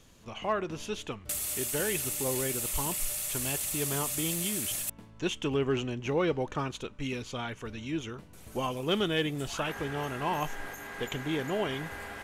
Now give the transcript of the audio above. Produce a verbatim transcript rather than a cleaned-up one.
The heart of the system. It varies the flow rate of the pump to match the amount being used. This delivers an enjoyable constant P S I for the user, while eliminating the cycling on and off that can be annoying